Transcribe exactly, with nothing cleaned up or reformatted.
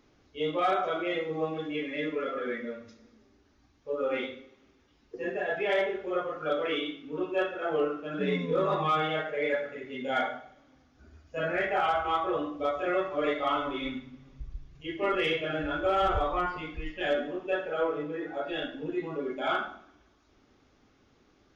எவ்வாறு பல்வேறு உருவங்கள் நீர் நினைவு கொள்ளப்பட வேண்டும். பொருளுரை. சென்ற அத்தியாயத்தில் கூறப்பட்டுள்ளபடி முருகர் கடவுள் தனது யோக மாயாக திரையிடப்பட்டிருக்கின்றார். சரணடைந்த ஆத்மாக்களும் பக்தர்களும் அவரை காண முடியும். இப்பொழுது தனது நண்பரான பகவான் ஸ்ரீ கிருஷ்ணர் முருகர் கடவுள் என்பதில் அர்ஜுனன் உறுதி கொண்டு விட்டான்.